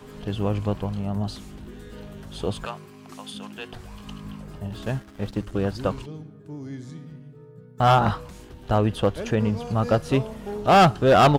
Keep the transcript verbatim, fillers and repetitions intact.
ეს ვაჟბატონი ამას სოსკა გავსურდეთ ესე ერთი ტყვიაც დაგვ აა დავიცვათ ჩვენი მაკაცი აა ამ